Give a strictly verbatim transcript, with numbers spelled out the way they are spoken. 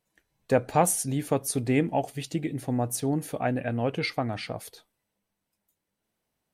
Der Pass liefert zudem auch wichtige Informationen für eine erneute Schwangerschaft.